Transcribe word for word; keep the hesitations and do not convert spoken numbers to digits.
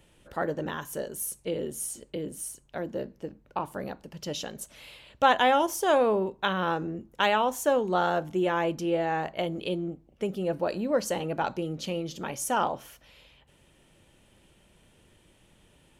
part of the masses is is are the the offering up the petitions. But I also um, I also love the idea, and in thinking of what you were saying about being changed myself,